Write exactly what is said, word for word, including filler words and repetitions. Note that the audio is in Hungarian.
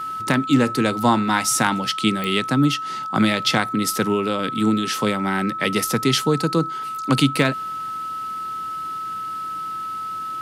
illetőleg van más számos kínai egyetem is, amelyet Csák miniszter úr június folyamán egyeztetés folytatott, akikkel